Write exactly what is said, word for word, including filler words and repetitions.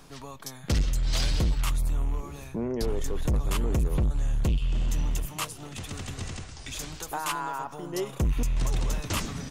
Hum, eu tô passando no jogo. Ah, pinei.